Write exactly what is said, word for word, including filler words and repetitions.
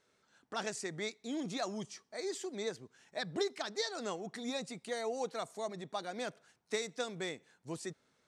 para receber em um dia útil. É isso mesmo. É brincadeira ou não? O cliente quer outra forma de pagamento? Tem também. Você